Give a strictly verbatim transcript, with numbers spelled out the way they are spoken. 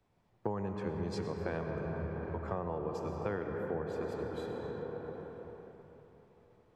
Born into a musical family, O'Connell was the third of four sisters.